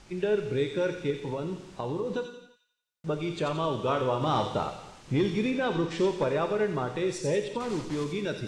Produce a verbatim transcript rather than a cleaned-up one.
Cylinder breaker cap one અવરોધક બગીચામાં ઉગાડવામાં આવતા નીલગિરીના વૃક્ષો પર્યાવરણ માટે સહેજ પણ ઉપયોગી નથી.